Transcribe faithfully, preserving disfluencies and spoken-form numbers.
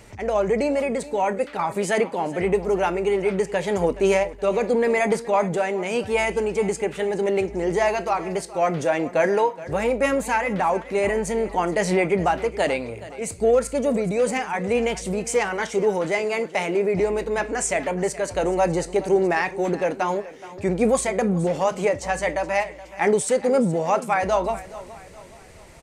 And already मेरे Discord पे काफी सारी कॉम्पिटिटिव प्रोग्रामिंग के रिलेटेड डिस्कशन होती है, तो अगर तुमने मेरा डिस्कॉर्ड ज्वाइन नहीं किया है तो नीचे डिस्क्रिप्शन में तुम्हें लिंक मिल जाएगा, तो आके डिस्कॉर्ड ज्वाइन कर लो। वहीं पे हम सारे doubt clearance and contest related बातें करेंगे। इस कोर्स के जो वीडियोस हैं अर्ली नेक्स्ट वीक से आना शुरू हो जाएंगे एंड पहली वीडियो में तो मैं अपना सेटअप डिस्कस करूंगा जिसके थ्रू मैं कोड करता हूँ, क्योंकि वो सेटअप बहुत ही अच्छा सेटअप है एंड उससे तुम्हें बहुत फायदा होगा।